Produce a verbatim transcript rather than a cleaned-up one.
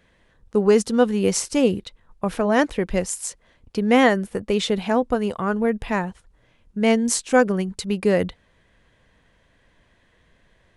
The wisdom of the estate, or philanthropists, demands that they should help on the onward path, men struggling to be good.